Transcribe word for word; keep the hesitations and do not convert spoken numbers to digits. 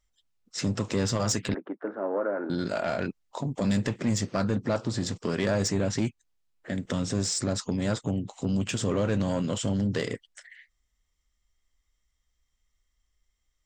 Siento que eso hace que le quite el sabor al, al componente principal del plato, si se podría decir así. Entonces las comidas con, con muchos olores no, no son de,